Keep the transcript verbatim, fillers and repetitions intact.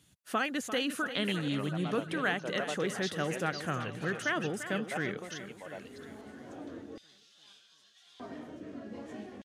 Find a stay for any you when you book direct at choice hotels dot com, where travels come true.